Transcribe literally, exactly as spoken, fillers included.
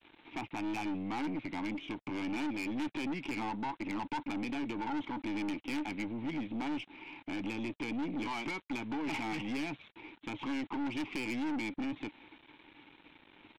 face à l'Allemagne, c'est quand même surprenant. La Lettonie qui remporte, qui remporte la médaille de bronze contre les Américains. Avez-vous vu les images euh, de la Lettonie? Le ouais. peuple là-bas est en liesse. Ça sera un congé férié maintenant. C'est...